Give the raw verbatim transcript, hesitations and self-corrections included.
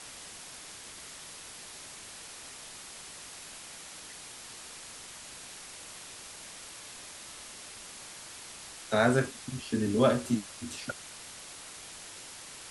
عايزك تخش دلوقتي.